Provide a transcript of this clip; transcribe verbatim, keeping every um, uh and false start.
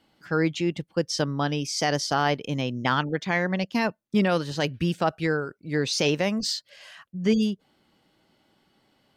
encourage you to put some money set aside in a non-retirement account, you know, just like beef up your, your savings. The